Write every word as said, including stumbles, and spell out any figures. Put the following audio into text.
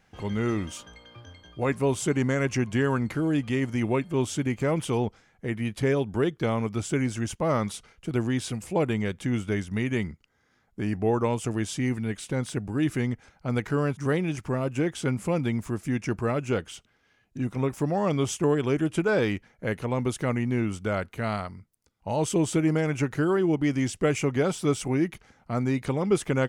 Local news. Whiteville City Manager Darren Curry gave the Whiteville City Council a detailed breakdown of the city's response to the recent flooding at Tuesday's meeting. The board also received an extensive briefing on the current drainage projects and funding for future projects. You can look for more on this story later today at columbus county news dot com. Also, City Manager Curry will be the special guest this week on the Columbus Connect